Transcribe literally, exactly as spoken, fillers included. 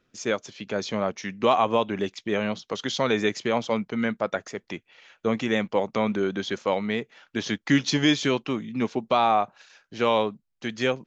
certification-là, tu dois avoir de l'expérience parce que sans les expériences, on ne peut même pas t'accepter. Donc, il est important de, de se former, de se cultiver surtout. Il ne faut pas, genre, te dire,